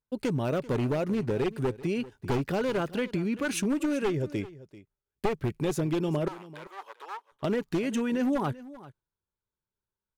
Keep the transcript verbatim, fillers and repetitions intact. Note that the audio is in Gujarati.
કે મારા પરિવારની દરેક વ્યક્તિ ગઈકાલે રાત્રે ટીવી પર શું જોઈ રહી હતી. તે ફિટનેસ અંગેનો મારો હતો અને તે જોઈને હું